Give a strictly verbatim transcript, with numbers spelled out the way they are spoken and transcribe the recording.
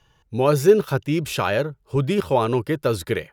مؤذن خطیب شاعر حدی خوانوں کے تذکرے